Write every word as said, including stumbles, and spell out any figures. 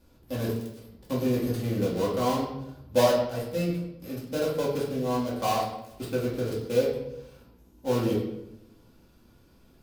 and it's something to continue to work on. But I think instead of focusing on the cost specific to the stick, or the